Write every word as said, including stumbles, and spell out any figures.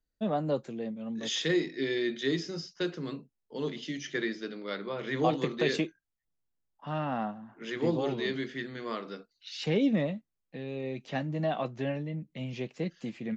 Ben de hatırlayamıyorum bak. Şey e, Jason Statham'ın, onu iki üç kere izledim galiba. Revolver Artık diye taşı... Ha, Revolver diye Revolver. bir filmi vardı. Şey mi? Ee, kendine adrenalin enjekte ettiği film